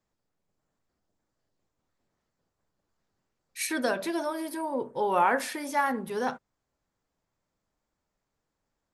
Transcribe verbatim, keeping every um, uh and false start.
是的，这个东西就偶尔吃一下，你觉得